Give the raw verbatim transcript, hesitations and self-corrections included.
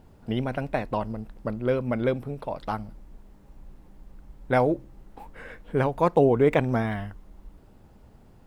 นี้มาตั้งแต่ตอนมันมันเริ่มมันเริ่มเพิ่งก่อตั้งแล้วแล้วก็โตด้วยกันมา